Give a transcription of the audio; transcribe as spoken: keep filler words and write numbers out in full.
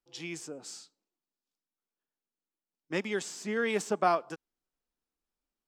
Jesus. Maybe you're serious about